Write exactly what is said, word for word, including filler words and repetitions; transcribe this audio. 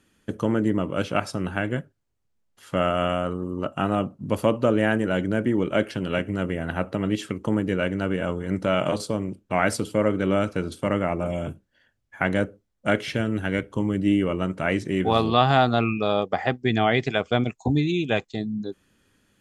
الكوميدي ما بقاش احسن حاجة. فانا بفضل يعني الاجنبي والاكشن الاجنبي، يعني حتى ماليش في الكوميدي الاجنبي قوي. انت اصلا لو عايز تتفرج دلوقتي هتتفرج على حاجات اكشن، حاجات كوميدي، ولا انت عايز ايه بالظبط؟ والله انا ال- بحب نوعيه الافلام الكوميدي، لكن